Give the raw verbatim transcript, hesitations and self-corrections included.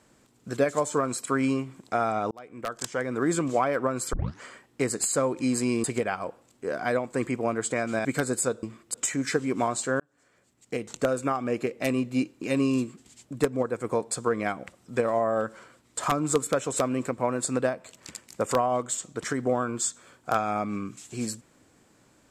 The deck also runs three uh, Light and Darkness Dragon. The reason why it runs three is it's so easy to get out. I don't think people understand that. Because it's a two tribute monster, it does not make it any any more difficult to bring out. There are tons of special summoning components in the deck. The frogs, the treeborns. Um, he's